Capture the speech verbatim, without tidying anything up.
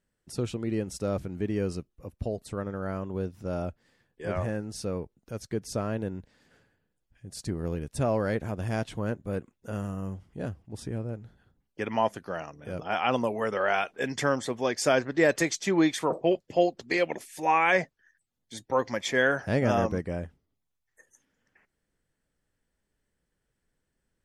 social media and stuff and videos of, of Poltz running around with, uh, yeah. with hens. So that's a good sign. And it's too early to tell, right, how the hatch went. But, uh, yeah, we'll see how that... Get them off the ground, man. Yep. I, I don't know where they're at in terms of, like, size. But, yeah, it takes two weeks for a Polt, Polt to be able to fly. Just broke my chair. Hang on um, there, big guy.